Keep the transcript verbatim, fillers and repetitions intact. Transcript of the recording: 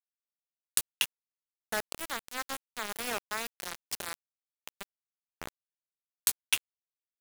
Latin anyaka aryo ma obedo cok